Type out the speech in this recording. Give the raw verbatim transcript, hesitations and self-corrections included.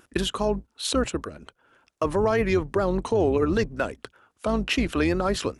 It is called surturbrand, a variety of brown coal or lignite, found chiefly in Iceland.